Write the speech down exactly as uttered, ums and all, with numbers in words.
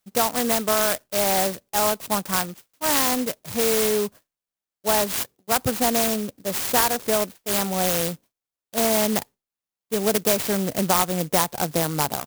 don't remember is Elliot's longtime friend who was representing the Satterfield family in the litigation involving the death of their mother.